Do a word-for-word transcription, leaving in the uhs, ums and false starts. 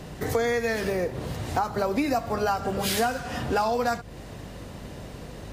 Fue de, de, aplaudida por la comunidad la obra